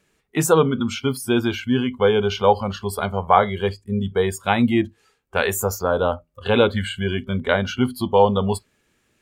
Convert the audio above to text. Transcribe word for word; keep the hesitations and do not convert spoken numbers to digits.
Ist aber mit einem Schliff sehr, sehr schwierig, weil ja der Schlauchanschluss einfach waagerecht in die Base reingeht. Da ist das leider relativ schwierig, einen geilen Schliff zu bauen. Da muss